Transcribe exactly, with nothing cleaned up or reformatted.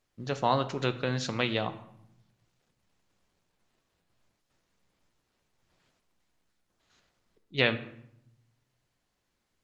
你这房子住着跟什么一样？也